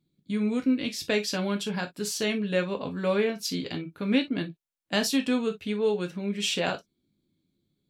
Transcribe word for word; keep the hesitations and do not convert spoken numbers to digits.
you wouldn't expect someone to have the same level of loyalty and commitment as you do with people with whom you share